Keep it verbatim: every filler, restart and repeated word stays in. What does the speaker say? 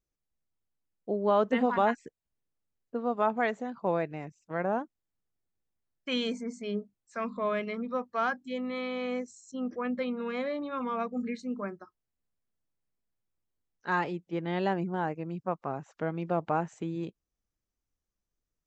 Wow, tus papás, tus papás parecen jóvenes, ¿verdad? Sí, sí, sí, son jóvenes. Mi papá tiene cincuenta y nueve y mi mamá va a cumplir cincuenta. Ah, y tienen la misma edad que mis papás, pero mi papá sí,